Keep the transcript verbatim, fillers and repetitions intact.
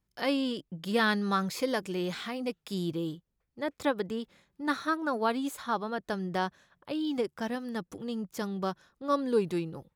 ꯑꯩ ꯒ꯭ꯌꯥꯟ ꯃꯥꯡꯁꯤꯜꯂꯛꯂꯦ ꯍꯥꯏꯅ ꯀꯤꯔꯦ, ꯅꯠꯇ꯭ꯔꯕꯗꯤ ꯅꯍꯥꯛꯅ ꯋꯥꯔꯤ ꯁꯥꯕ ꯃꯇꯝꯗ ꯑꯩꯅ ꯀꯔꯝꯅ ꯄꯨꯛꯅꯤꯡ ꯆꯪꯕ ꯉꯝꯂꯣꯏꯗꯣꯏꯅꯣ?